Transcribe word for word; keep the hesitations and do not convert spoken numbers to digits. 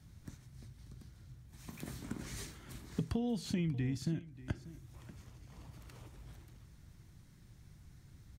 The pulls seem decent.